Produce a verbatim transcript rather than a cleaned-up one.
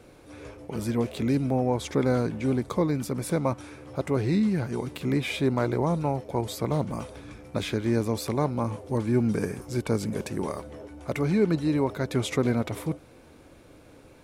Waziri wa kilimo wa Australia Julie Collins amesema hatua hii haiwakilishi maelewano kwa usalama na sheria za usalama wa viumbe zitazingatiwa. Hatua hiyo imejiri wakati Australia inatafuta